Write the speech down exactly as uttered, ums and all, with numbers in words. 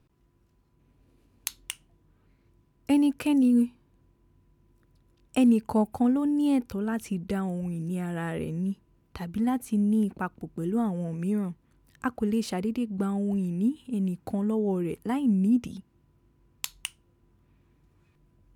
Ẹnikẹ́ni ẹnì kọ̀ọ̀kan ló ní ẹ̀tọ́ láti dá ohun ìní ara rẹ̀ ní tàbí láti ní ìpapọ̀ pẹ̀lú àwọn mìíràn. A kò lè ṣàdédé gba ohun ìní ẹnìkan lọ́wọ́ rẹ̀ láì nídìí.